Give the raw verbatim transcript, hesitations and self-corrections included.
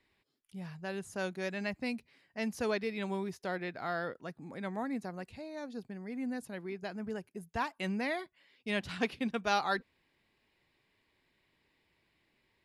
Yeah, that is so good, and I think and so I did, you know, when we started our, like, m in our mornings, I'm like, "Hey, I've just been reading this, and I read that," and they'll be like, "Is that in there?" You know, talking about our